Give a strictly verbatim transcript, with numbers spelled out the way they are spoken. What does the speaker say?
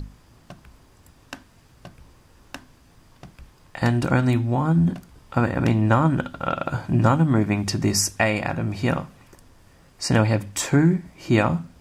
And only one, I mean none, uh, none are moving to this A atom here. So now we have two here